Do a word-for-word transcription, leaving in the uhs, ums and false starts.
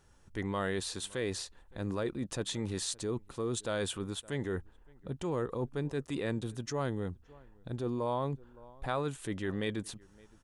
Marius's face, and lightly touching his still closed eyes with his finger, a door opened at the end of the drawing-room, and a long, pallid figure made its